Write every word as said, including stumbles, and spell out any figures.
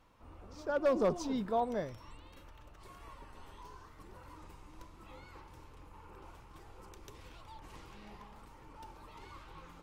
下动手气功哎！